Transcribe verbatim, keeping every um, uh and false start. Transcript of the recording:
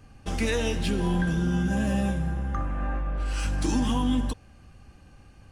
के जो मिलने तू हमको